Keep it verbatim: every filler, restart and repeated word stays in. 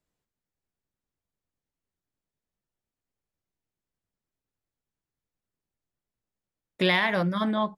Claro, no, no.